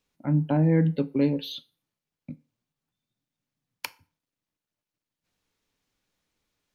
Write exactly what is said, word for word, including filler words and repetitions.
and tired the players.